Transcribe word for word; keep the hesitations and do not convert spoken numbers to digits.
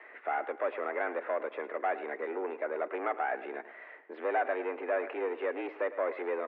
Fatto, e poi c'è una grande foto a centropagina, che è l'unica della prima pagina, svelata l'identità del killer jihadista, e poi si vedono